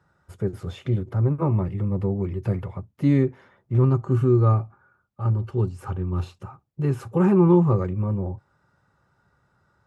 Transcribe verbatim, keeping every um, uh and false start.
スペースを仕切るための、まあ、いろんな道具を入れたりとかっていう、いろんな工夫が、あの、当時されました。で、そこら辺のノウハウが今の